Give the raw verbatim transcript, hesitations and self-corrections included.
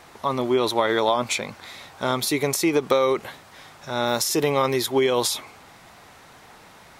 on the wheels while you're launching. Um, so you can see the boat uh, sitting on these wheels.